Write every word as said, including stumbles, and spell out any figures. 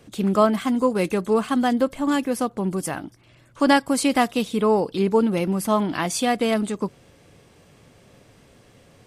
김건 한국외교부 한반도 평화교섭본부장, 후나코시 다케히로 일본 외무성 아시아대양주 국